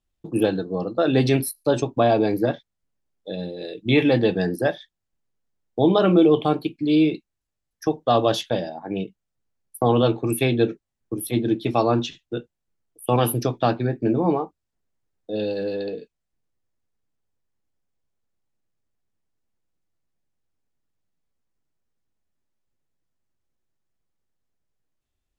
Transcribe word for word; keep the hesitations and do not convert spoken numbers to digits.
Çok güzeldir bu arada. Legends'da çok baya benzer. Ee, birle de benzer. Onların böyle otantikliği çok daha başka ya. Hani sonradan Crusader, Crusader iki falan çıktı. Sonrasını çok takip etmedim ama ee,